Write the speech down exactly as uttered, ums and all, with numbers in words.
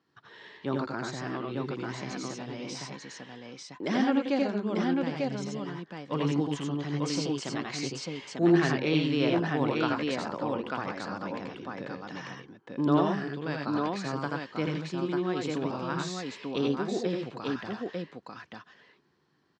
jonka kanssa hän oli jonka viimeisissä väleissä. Hän oli kerran luonani päivällä. Olin kutsunut hänet seitsemäksi, kun hän ei vielä puoli kahdeksalta ollut paikalla paikalla. No, hän tulee kahdeksalta, tervehtii minua istuallaan. Ei puhu, ei pukahda.